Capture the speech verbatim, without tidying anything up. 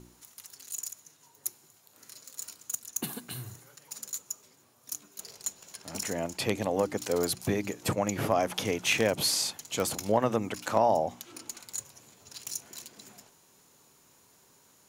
Adrian taking a look at those big twenty-five K chips. Just one of them to call.